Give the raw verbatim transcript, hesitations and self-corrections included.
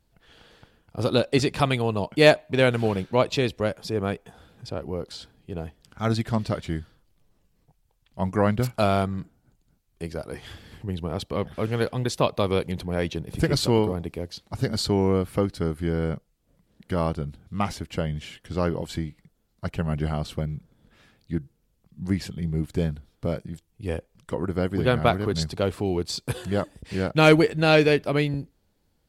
I was like, look, is it coming or not? Yeah, be there in the morning. Right, cheers, Brett. See you, mate. That's how it works, you know. How does he contact you? On Grindr? Um, exactly. Rings my ass, but I'm going to I'm going to start diverting him to my agent if he keeps up with Grindr gags. I think I saw a photo of your garden. Massive change, because I obviously I came around your house when you'd recently moved in, but you've yeah got rid of everything. We're going now, backwards to go forwards. Yeah, yeah. No, we, no. They, I mean.